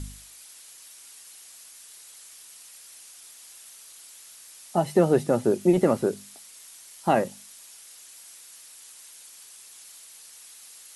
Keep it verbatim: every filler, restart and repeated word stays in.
あ、知ってます、知ってます。見てます。はい。